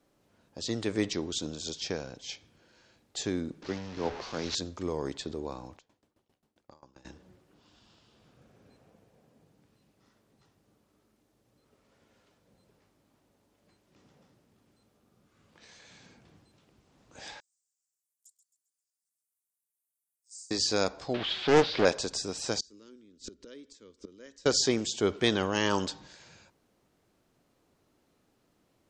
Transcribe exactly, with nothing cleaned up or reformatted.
as individuals and as a church, to bring your praise and glory to the world. Amen. This is uh, Paul's first letter to the Thessalonians. The date of the letter seems to have been around